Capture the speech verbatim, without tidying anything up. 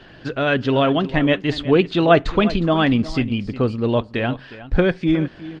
Uh, July first came out this week. July twenty-ninth in Sydney because of the lockdown. Perfume